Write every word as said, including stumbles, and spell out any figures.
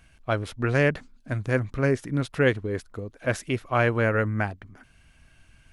I was bled and then placed in a strait-waistcoat as if I were a madman.